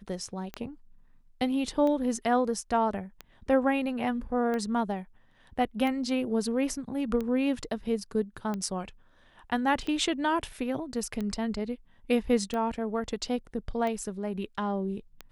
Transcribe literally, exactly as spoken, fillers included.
this liking, and he told his eldest daughter, the reigning emperor's mother, that Genji was recently bereaved of his good consort, and that he should not feel discontented if his daughter were to take the place of Lady Aoi.